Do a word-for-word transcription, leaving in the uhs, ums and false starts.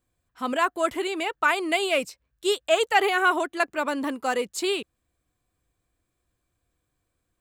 हमरा कोठरीमे पानि नहि अछि! की एहि तरहेँ अहाँ होटलक प्रबंधन करैत छी?